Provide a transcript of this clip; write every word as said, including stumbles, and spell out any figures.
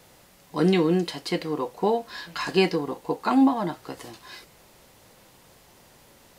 언니 옷 자체도 그렇고 가게도 그렇고 깡 먹어놨거든.